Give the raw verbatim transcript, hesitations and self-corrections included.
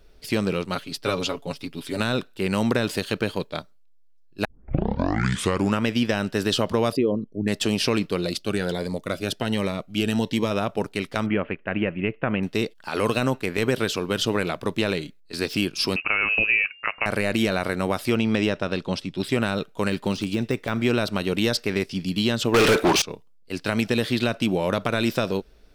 de los magistrados al Constitucional que nombra el C G P J. La... Realizar una medida antes de su aprobación, un hecho insólito en la historia de la democracia española, viene motivada porque el cambio afectaría directamente al órgano que debe resolver sobre la propia ley, es decir, su acarrearía la renovación inmediata del Constitucional con el consiguiente cambio en las mayorías que decidirían sobre el recurso. El trámite legislativo ahora paralizado